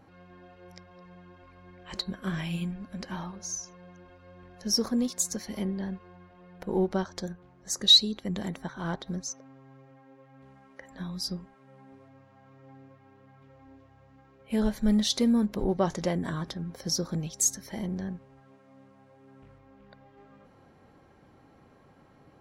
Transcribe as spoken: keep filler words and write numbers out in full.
Atme ein und aus. Versuche nichts zu verändern. Beobachte, was geschieht, wenn du einfach atmest. Genauso. Höre auf meine Stimme und beobachte deinen Atem. Versuche nichts zu verändern.